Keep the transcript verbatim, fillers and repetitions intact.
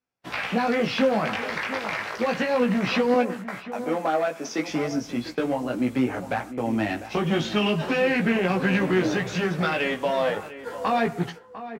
Now here's Sean. What's ailing you, Sean? I've been with my wife for six years and she still won't let me be her backdoor man. But you're still a baby. How can you be six years married, boy? All right, but... All right.